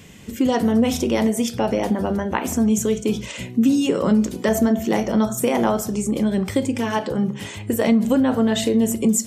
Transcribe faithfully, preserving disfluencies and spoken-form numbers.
das Gefühl hat, man möchte gerne sichtbar werden, aber man weiß noch nicht so richtig wie, und dass man vielleicht auch noch sehr laut so diesen inneren Kritiker hat. Und es ist ein wunder, wunderschönes,